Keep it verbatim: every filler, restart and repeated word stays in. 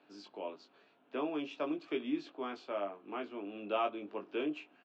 escolas. Então a gente está muito feliz com essa, mais um dado importante,